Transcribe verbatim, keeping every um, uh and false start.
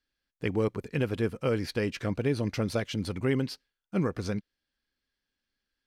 They work with innovative early-stage companies on transactions and agreements and represent